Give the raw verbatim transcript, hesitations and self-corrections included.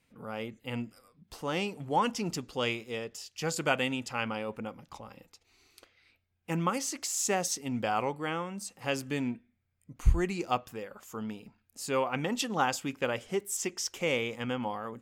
right? And playing, wanting to play it just about any time I open up my client. And my success in Battlegrounds has been pretty up there for me. So I mentioned last week that I hit six K M M R,